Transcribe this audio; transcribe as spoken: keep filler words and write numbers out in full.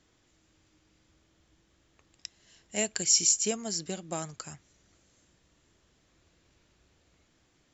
эко система сбербанка